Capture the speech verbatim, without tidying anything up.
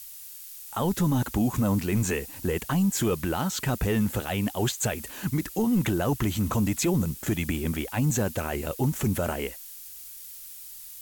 Automark Buchner und Linse lädt ein zur blaskapellenfreien Auszeit mit unglaublichen Konditionen für die B M W einser, dreier und fünfer Reihe.